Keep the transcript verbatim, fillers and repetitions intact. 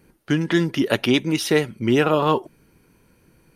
bündeln die Ergebnisse mehrerer